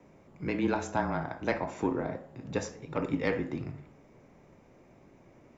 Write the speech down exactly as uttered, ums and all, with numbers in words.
maybe last time lah, lack of food, right? Just got to eat everything.